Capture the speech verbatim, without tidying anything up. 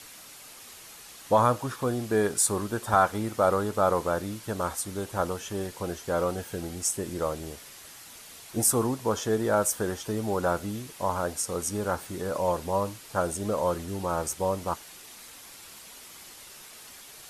با هم گوش کنیم به سرود تغییر برای برابری که محصول تلاش کنشگران فمینیست ایرانیه. این سرود با شعری از فرشته مولوی، آهنگسازی رفیع آرمان، تنظیم آریو مرزبان و